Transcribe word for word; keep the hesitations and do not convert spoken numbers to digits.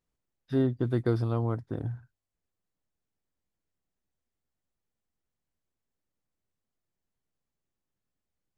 Sí, que te causan la muerte.